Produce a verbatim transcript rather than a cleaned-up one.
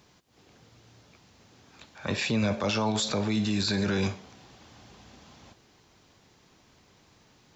афина пожалуйста выйди из игры